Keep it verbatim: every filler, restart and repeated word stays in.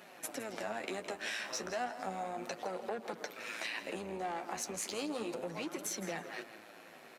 Да, и это всегда э, такой опыт именно осмысления, увидеть себя.